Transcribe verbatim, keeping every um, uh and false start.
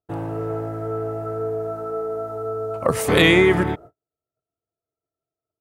Our favorite